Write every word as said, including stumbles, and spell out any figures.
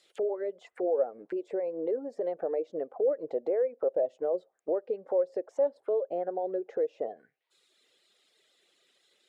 Forage Forum, featuring news and information important to dairy professionals working for successful animal nutrition.